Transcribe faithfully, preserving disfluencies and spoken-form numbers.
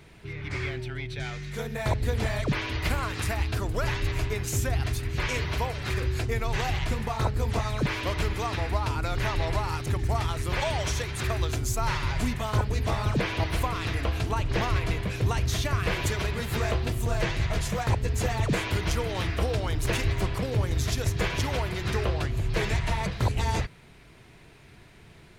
He began to reach out. Connect, connect, contact, correct, incept, invoke, intellect, combine, combine, a conglomerate, a camarade's comprised of all shapes, colors, and sizes. We bind, we bind, I'm finding, like-minded, light shining till it reflect, reflect, attract, attack, conjoin, poems, kick for coins, just enjoying, enduring, in the act, react.